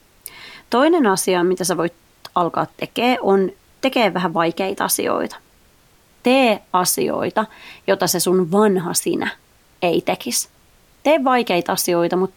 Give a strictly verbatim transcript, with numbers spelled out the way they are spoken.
Toinen asia, mitä sä voit alkaa tekemään, on tekee vähän vaikeita asioita. Tee asioita, jota se sun vanha sinä ei tekisi. Tee vaikeita asioita, mutta